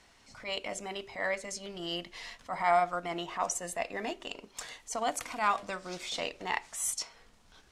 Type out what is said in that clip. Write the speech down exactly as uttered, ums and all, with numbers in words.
create as many pairs as you need for however many houses that you're making. So let's cut out the roof shape next.